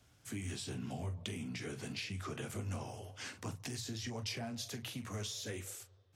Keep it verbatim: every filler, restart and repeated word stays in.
Fee is in more danger than she could ever know, but this is your chance to keep her safe.